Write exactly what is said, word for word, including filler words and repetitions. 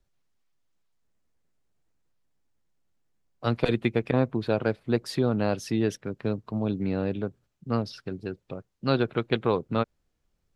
Aunque ahorita que me puse a reflexionar, sí, es creo que como el miedo de lo... No, es que el jetpack. No, yo creo que el robot. No,